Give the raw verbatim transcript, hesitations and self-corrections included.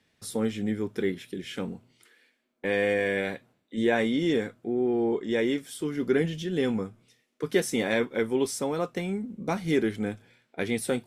ações de nível três, que eles chamam. É, e aí, o, e aí surge o grande dilema. Porque assim, a, a evolução ela tem barreiras, né? A gente só